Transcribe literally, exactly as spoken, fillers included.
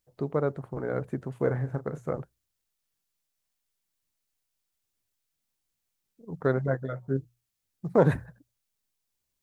tú para tu funeral si tú fueras esa persona? ¿Cuál es la clase?